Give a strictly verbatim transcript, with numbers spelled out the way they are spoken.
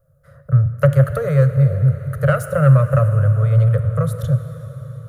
Tak jak to je? Která strana má pravdu, nebo je někde uprostřed?